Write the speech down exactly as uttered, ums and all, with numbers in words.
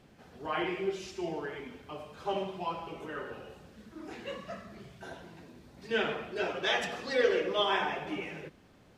writing the story of Kumquat the werewolf. No, no, that's clearly my idea.